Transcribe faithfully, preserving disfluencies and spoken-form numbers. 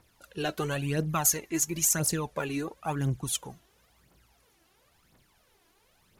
La tonalidad base es grisáceo pálido a blancuzco.